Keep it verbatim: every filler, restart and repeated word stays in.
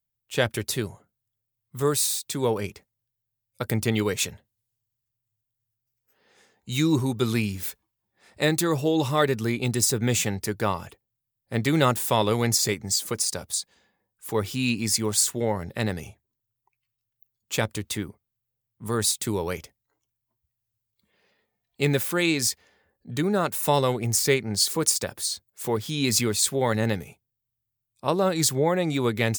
chapter two, verse two oh eight, a continuation. You who believe, enter wholeheartedly into submission to God, and do not follow in Satan's footsteps, for he is your sworn enemy. Chapter two, verse two oh eight. In the phrase, do not follow in Satan's footsteps, for he is your sworn enemy, Allah is warning you against